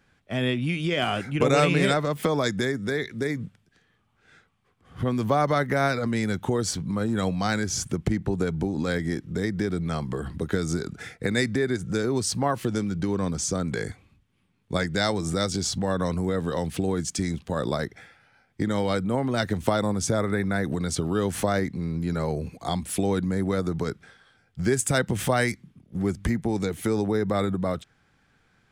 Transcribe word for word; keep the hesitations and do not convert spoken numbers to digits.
And if you, yeah, you know. But I mean, hit, I, I felt like they, they, they. From the vibe I got, I mean, of course, you know, minus the people that bootleg it, they did a number because it, and they did it. It was smart for them to do it on a Sunday, like that was that's just smart on whoever on Floyd's team's part. Like, you know, I, normally I can fight on a Saturday night when it's a real fight, and you know, I'm Floyd Mayweather, but this type of fight with people that feel the way about it about